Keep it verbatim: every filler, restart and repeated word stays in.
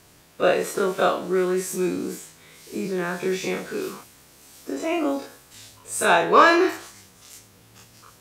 but it still felt really smooth even after shampoo. Detangled. Side one.